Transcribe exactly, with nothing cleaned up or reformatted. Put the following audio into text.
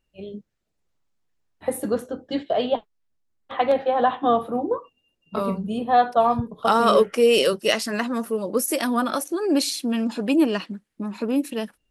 بحس جوزة الطيب في اي حاجة فيها لحمة مفرومة اه بتديها طعم اه خطير. اوكي اوكي، عشان لحمه مفرومه. بصي هو انا اصلا مش من محبين اللحمه، من محبين الفراخ.